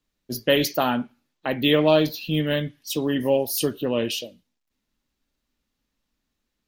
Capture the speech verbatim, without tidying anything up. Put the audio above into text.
is based on idealized human cerebral circulation.